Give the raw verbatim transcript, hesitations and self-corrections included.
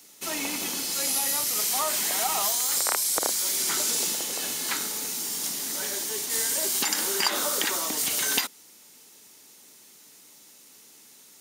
So you can get this thing back up to the park now. I gotta take care of this. There's another problem.